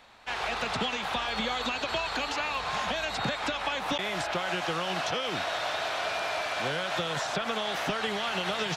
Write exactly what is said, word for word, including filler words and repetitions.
At the twenty-five yard line, the ball comes out, and it's picked up by Florida. Game started at their own two. They're at the Seminole thirty-one. Another